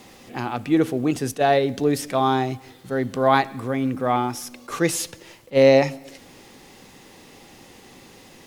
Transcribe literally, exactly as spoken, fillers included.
Uh, a beautiful winter's day, blue sky, very bright green grass, crisp air.